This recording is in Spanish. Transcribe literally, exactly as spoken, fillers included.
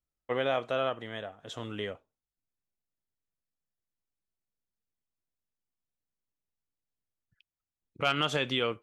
Volver a adaptar a la primera. Es un lío. En plan, no sé, tío.